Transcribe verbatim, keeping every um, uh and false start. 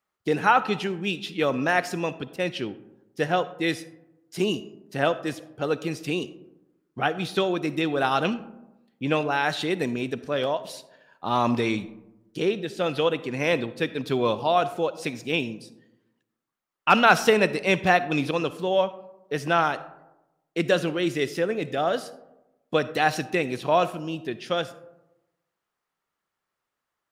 then how could you reach your maximum potential to help this team, to help this Pelicans team, right? We saw what they did without him. You know, last year they made the playoffs. Um, they gave the Suns all they can handle, took them to a hard-fought six games. I'm not saying that the impact when he's on the floor is not, it doesn't raise their ceiling. It does, but that's the thing. It's hard for me to trust